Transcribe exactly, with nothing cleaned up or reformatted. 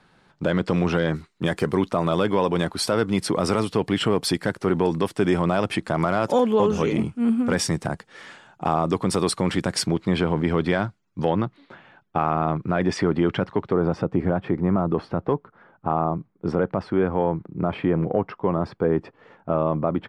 dajme tomu, že nejaké brutálne Lego alebo nejakú stavebnicu a zrazu toho plyšového psíka, ktorý bol dovtedy jeho najlepší kamarát, odloží. odhodí. Mm-hmm. Presne tak. A dokonca to skončí tak smutne, že ho vyhodia von a nájde si ho dievčatko, ktoré zasa tých hračiek nemá dostatok a zrepasuje ho, našije mu očko naspäť, babička